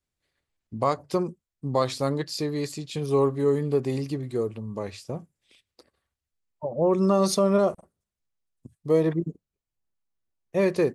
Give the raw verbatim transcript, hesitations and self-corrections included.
Baktım başlangıç seviyesi için zor bir oyun da değil gibi gördüm başta. Ondan sonra böyle bir evet evet